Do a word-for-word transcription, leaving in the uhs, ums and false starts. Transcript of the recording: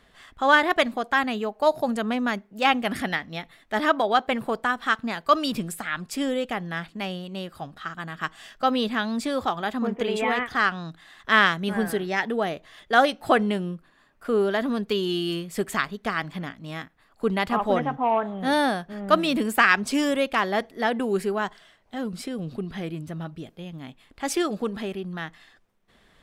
เพราะว่าถ้าเป็นโควต้านายกก็คงจะไม่มาแย่งกันขนาดเนี้ยแต่ถ้าบอกว่าเป็นโควต้าพรรคเนี่ยก็มีถึงสามชื่อด้วยกันนะในในของพรรคนะคะก็มีทั้งชื่อของรัฐมนตรีช่วยคลังอ่ามีคุณสุริยะด้วยแล้วอีกคนนึงคือรัฐมนตรีศึกษาธิการขณะเนี้ยคุณณัฐพลเออก็มีถึงสามชื่อด้วยกันแล้วแล้วดูซิว่าเออชื่อของคุณไพรินทร์จะมาเบียดได้ยังไงถ้าชื่อของคุณไพรินทร์มา